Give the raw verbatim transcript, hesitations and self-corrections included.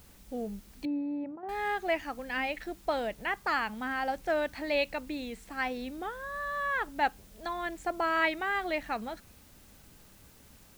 โอ้โฮ ดีมากเลยค่ะคุณไอซ์ คือเปิดหน้าต่างมาแล้วเจอทะเลกระบี่ใสมากแบบนอนสบายมากเลยค่ะเมื่อ